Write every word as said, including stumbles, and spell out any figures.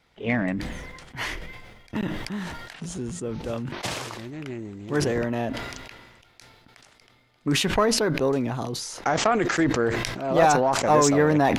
Aaron. This is so dumb. Where's Aaron at? We should probably start building a house. I found a creeper. Uh, yeah. Let's walk at oh, this you're already. in that